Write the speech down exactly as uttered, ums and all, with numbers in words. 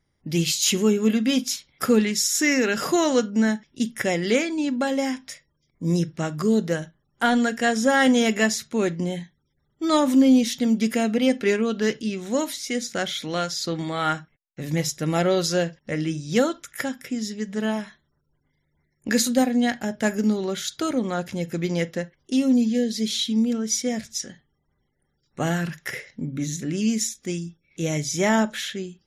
Да из чего его любить, коли сыро, холодно и колени болят? Не погода, а наказание Господне. Но в нынешнем декабре природа и вовсе сошла с ума. Вместо мороза льет, как из ведра. Государыня отогнула штору на окне кабинета, и у нее защемило сердце. Парк безлистый и озябший,